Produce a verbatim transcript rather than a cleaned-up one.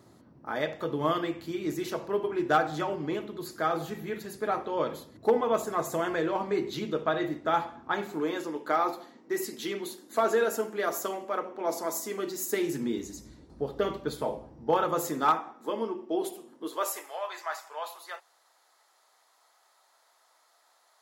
a época do ano em que existe a probabilidade de aumento dos casos de vírus respiratórios. Como a vacinação é a melhor medida para evitar a influenza, no caso, decidimos fazer essa ampliação para a população acima de seis meses. Portanto, pessoal, bora vacinar, vamos no posto, nos vacimóveis mais próximos e